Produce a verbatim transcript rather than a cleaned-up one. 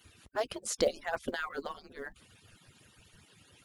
I can stay half an hour longer.